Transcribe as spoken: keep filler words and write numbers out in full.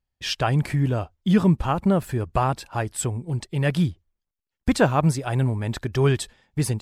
Steinkühler, Ihrem Partner für Bad, Heizung und Energie. Bitte haben Sie einen Moment Geduld. Wir sind